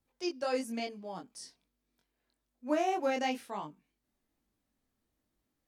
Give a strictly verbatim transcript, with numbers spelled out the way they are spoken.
did those men want? Where were they from?